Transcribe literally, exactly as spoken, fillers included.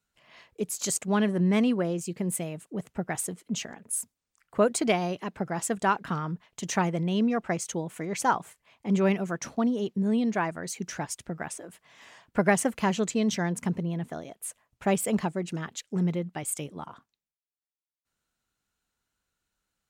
It's just one of the many ways you can save with Progressive Insurance. Quote today at progressive dot com to try the Name Your Price tool for yourself and join over twenty-eight million drivers who trust Progressive. Progressive Casualty Insurance Company and Affiliates. Price and coverage match limited by state law.